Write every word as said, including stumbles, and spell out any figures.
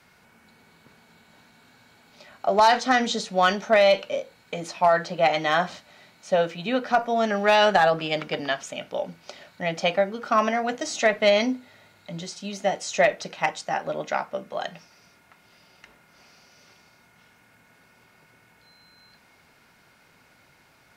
A lot of times just one prick is hard to get enough. So if you do a couple in a row, that'll be a good enough sample. We're going to take our glucometer with the strip in and just use that strip to catch that little drop of blood.